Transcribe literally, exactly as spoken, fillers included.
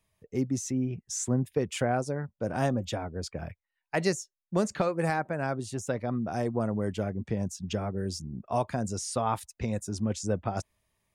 A B C slim fit trouser, but I am a joggers guy. I just, once COVID happened, I was just like, I'm, I want to wear jogging pants and joggers and all kinds of soft pants as much as I possibly